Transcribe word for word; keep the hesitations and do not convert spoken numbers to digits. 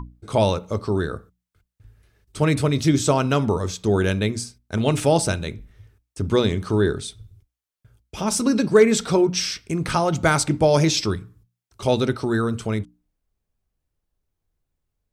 call it a career. twenty twenty-two saw a number of storied endings and one false ending to brilliant careers. Possibly the greatest coach in college basketball history called it a career in twenty twenty.